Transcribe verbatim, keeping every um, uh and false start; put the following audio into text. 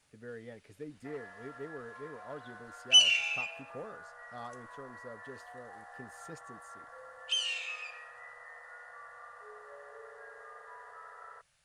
the very end, because they did. They, they were they were arguably Seattle's top two corners uh, in terms of just for consistency.